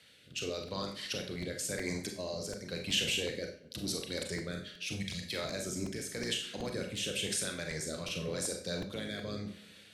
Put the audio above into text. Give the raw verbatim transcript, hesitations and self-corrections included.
kapcsolatban. Sajtóhírek szerint az etnikai kisebbségeket túlzott mértékben sújthatja ez az intézkedés. A magyar kisebbség szembenézzel hasonló helyzettel Ukrajnában.